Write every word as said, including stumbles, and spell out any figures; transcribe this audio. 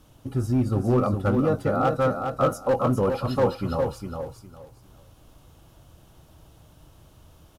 sie sowohl am Thalia Theater als auch am Deutschen Schauspielhaus.